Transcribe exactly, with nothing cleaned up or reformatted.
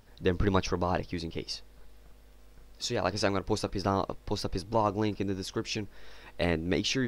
than pretty much robotic using Case. So yeah, like I said, I'm gonna post up his down, post up his blog link in the description, and make sure